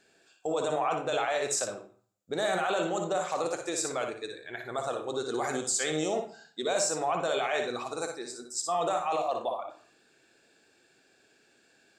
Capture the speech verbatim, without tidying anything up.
هو ده معدل عائد سنوي. بناء على المده حضرتك تقسم بعد كده، يعني احنا مثلا مده ال واحد وتسعين يوم يبقى قسم معدل العائد اللي حضرتك تسمعه ده على أربعة.